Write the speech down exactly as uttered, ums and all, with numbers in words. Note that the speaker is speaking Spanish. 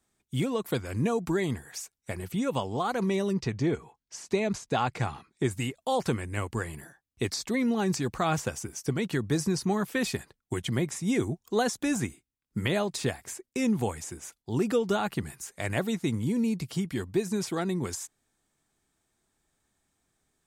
You look for the no-brainers, and if you have a lot of mailing to do, Stamps dot com is the ultimate no-brainer. It streamlines your processes to make your business more efficient, which makes you less busy. Mail checks, invoices, legal documents, and everything you need to keep your business running with